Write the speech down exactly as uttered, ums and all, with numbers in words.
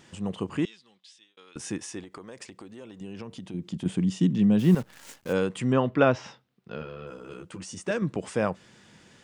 une entreprise, donc c'est, euh, c'est, c'est les COMEX, les CODIR, les dirigeants qui te, qui te sollicitent, j'imagine. Euh, tu mets en place euh, tout le système pour faire